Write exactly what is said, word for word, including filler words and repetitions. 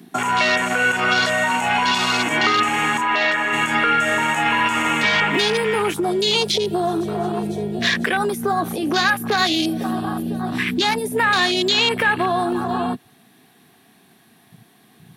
Мне не нужно ничего, кроме слов и глаз твоих. Я не знаю никого.